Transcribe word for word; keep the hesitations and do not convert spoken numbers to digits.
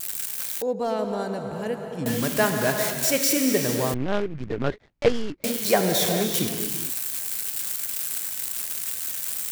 ꯑꯣꯕꯥꯃꯥꯅ ꯚꯥꯔꯠꯀꯤ ꯃꯇꯥꯡꯗ ꯆꯦꯛꯁꯤꯟꯗꯅ ꯋꯥ ꯉꯥꯡꯕꯒꯤꯗꯃꯛ ꯑꯩ ꯌꯥꯝꯅ ꯁꯥꯎꯅꯤꯡꯈꯤ꯫